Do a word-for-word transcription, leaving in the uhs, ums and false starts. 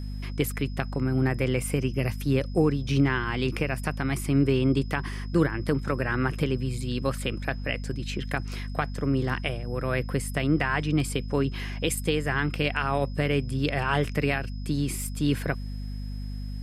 descritta come una delle serigrafie originali che era stata messa in vendita durante un programma televisivo, sempre al prezzo di circa quattromila euro, e questa indagine si è poi estesa anche a opere di eh, altri artisti, fra